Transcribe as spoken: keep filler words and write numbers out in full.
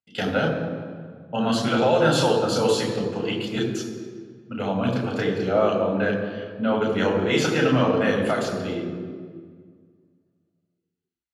Om man skulle ha den sortens åsikter på riktigt, men då har man inte partiet att göra. Om det är något vi har bevisat genom åren är det faktiskt att vi